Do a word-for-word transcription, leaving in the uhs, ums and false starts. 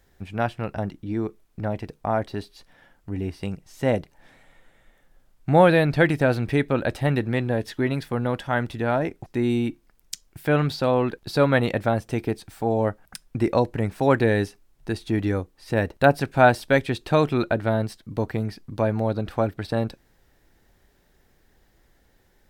International and United Artists releasing said. More than thirty thousand people attended midnight screenings for No Time to Die. The film sold so many advance tickets for the opening four days, the studio said. That surpassed Spectre's total advanced bookings by more than twelve percent.